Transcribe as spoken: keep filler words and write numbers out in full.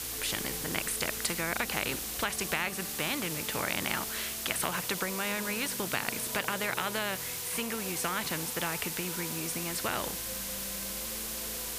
Option is the next step to go, okay, plastic bags are banned in Victoria now. Guess I'll have to bring my own reusable bags. But are there other single-use items that I could be reusing as well?